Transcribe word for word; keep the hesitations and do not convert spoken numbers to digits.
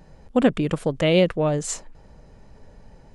What a beautiful day it was.